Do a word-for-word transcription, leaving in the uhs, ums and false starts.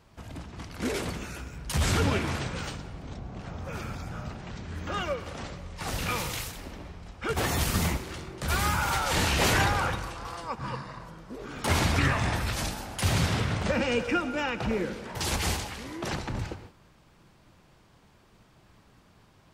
Hey, come back here!